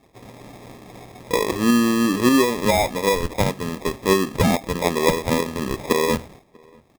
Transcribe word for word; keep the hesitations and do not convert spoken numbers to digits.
Uh, he, he ain't not the heavy company, because he's dropping on the way home from the store.